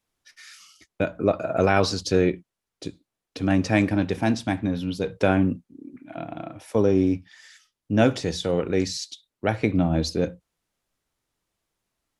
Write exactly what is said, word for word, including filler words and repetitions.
that allows us to, to, to maintain kind of defense mechanisms that don't uh, fully notice or at least recognize that